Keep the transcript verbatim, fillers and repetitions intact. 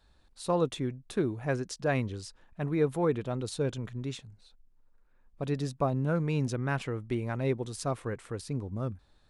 Solitude, too, has its dangers, and we avoid it under certain conditions. But it is by no means a matter of being unable to suffer it for a single moment.